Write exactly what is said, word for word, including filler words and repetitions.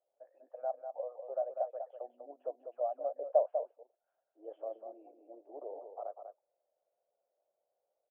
entrenamos fuera de casa, que son muchos, muchos años, he estado solo. Y eso es muy, muy duro para, para